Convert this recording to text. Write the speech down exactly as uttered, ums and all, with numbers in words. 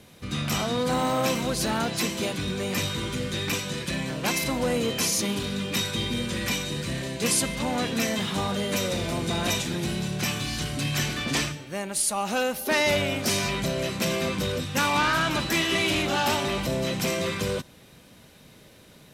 Our love was out to get me, that's the way it seemed. Disappointment haunted all my dreams. Then I saw her face, now I'm a believer.